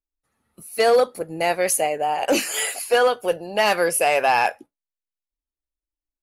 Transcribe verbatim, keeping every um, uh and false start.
Philip would never say that. Philip would never say that.